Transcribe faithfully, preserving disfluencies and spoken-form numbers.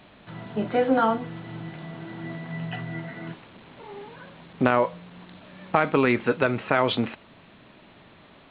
It is not. Now, I believe that them thousand